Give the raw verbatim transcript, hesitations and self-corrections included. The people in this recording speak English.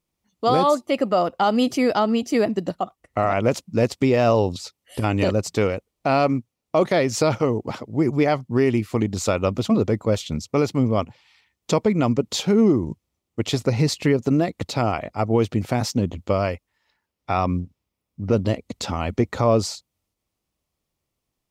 Well, let's... I'll take a boat. I'll meet you. I'll meet you at the dock. All right, let's let's be elves, Tanya. Let's do it. Um, okay, so we we have really fully decided on. But it's one of the big questions. But let's move on. Topic number two, which is the history of the necktie. I've always been fascinated by um, the necktie because